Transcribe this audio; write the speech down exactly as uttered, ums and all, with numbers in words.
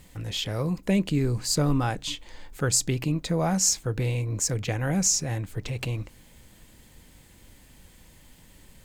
on the show. Thank you so much for speaking to us, for being so generous, and for taking